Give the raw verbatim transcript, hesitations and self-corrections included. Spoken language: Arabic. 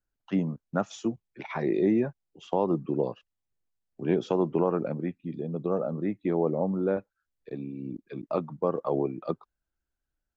قيمة نفسه الحقيقية قصاد الدولار. وليه قصاد الدولار الأمريكي؟ لأن الدولار الأمريكي هو العملة الأكبر أو الأكثر